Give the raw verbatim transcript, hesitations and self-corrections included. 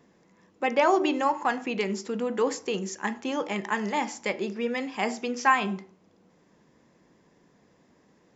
but there will be no confidence to do those things until and unless that agreement has been signed